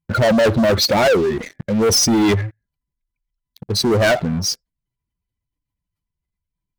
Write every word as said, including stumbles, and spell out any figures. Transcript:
call Mark Mark's diary, and we'll see. We'll see what happens.